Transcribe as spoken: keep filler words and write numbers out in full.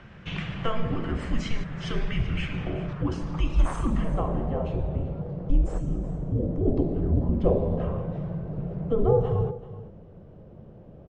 当我的父亲生病的时候，我是第一次看到人家生病，因此我不懂得如何照顾他。等到他